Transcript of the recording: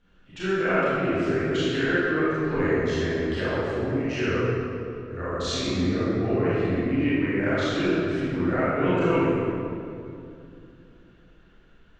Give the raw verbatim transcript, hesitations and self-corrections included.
He turned out to be a famous character of the plains named California Joe, and on seeing the young boy, he immediately asked him if he were not Bill Cody.